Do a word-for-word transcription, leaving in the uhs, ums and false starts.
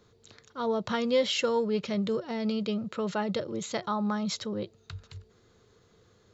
Our pioneers show we can do anything provided we set our minds to it.